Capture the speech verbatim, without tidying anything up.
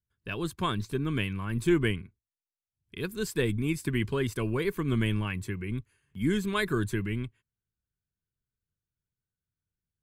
that was punched in the mainline tubing. If the stake needs to be placed away from the mainline tubing, use microtubing